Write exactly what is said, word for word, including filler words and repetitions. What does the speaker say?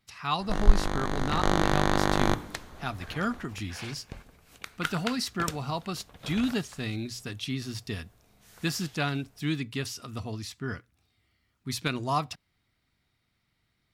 how the Holy Spirit will not only help us to have the character of Jesus, but the Holy Spirit will help us do the things that Jesus did. This is done through the gifts of the Holy Spirit. We spend a lot of time